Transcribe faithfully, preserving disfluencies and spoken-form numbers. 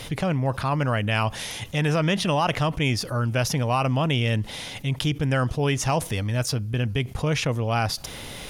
becoming more common right now. And as I mentioned, a lot of companies are investing a lot of money in, in keeping their employees healthy. I mean, that's a, been a big push over the last